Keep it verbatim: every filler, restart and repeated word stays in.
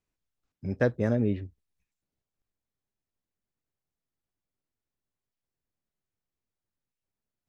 Muita pena mesmo.